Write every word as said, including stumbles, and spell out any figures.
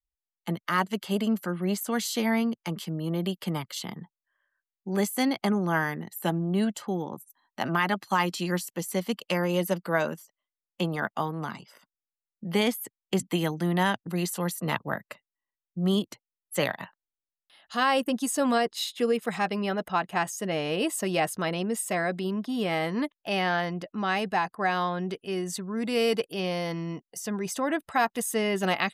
and advocating for resource sharing and community connection. Listen and learn some new tools that might apply to your specific areas of growth in your own life. This is the Eluna Resource Network. Meet Sarah. Hi, thank you so much, Julie, for having me on the podcast today. So yes, my name is Sarah Beam-Guillen, and my background is rooted in some restorative practices, and I